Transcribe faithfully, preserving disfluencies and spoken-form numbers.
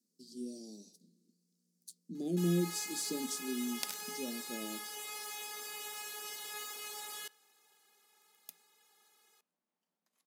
Yeah. My notes essentially drop off.